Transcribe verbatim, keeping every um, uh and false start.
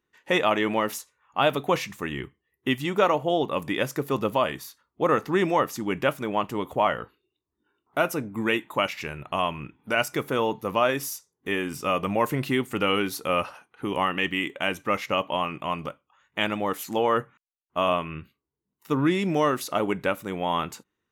Hey Audiomorphs, I have a question for you. If you got a hold of the Escafil device, what are three morphs you would definitely want to acquire? That's a great question. Um, the Escafil device is uh, the morphing cube for those uh, who aren't maybe as brushed up on, on the Animorphs lore. Um, three morphs I would definitely want.